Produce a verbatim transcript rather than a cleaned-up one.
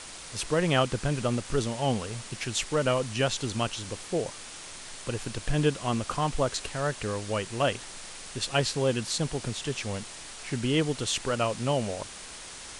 The spreading out depended on the prism only, it should spread out just as much as before. But if it depended on the complex character of white light, this isolated simple constituent should be able to spread out no more.